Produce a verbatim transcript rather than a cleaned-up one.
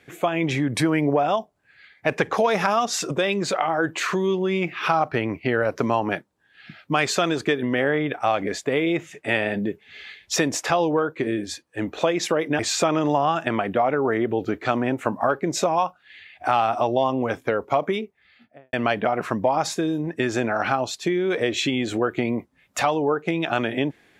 Find you doing well. At the Coy house, things are truly hopping here at the moment. My son is getting married August eighth, and since telework is in place right now, my son-in-law and my daughter were able to come in from Arkansas uh, along with their puppy. And my daughter from Boston is in our house too, as she's working teleworking on an in